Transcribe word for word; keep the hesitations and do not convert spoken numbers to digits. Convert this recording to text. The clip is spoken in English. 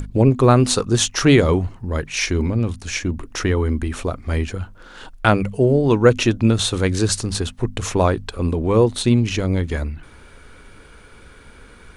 One glance at this trio, writes Schumann of the Schubert Trio in B-flat major, and all the wretchedness of existence is put to flight, and the world seems young again.